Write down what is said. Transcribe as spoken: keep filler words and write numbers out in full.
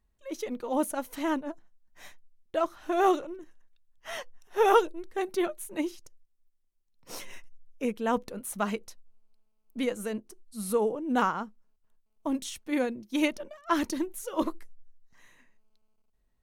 nicht in großer Ferne. Doch hören, hören könnt ihr uns nicht. Ihr glaubt uns weit. Wir sind so nah und spüren jeden Atemzug.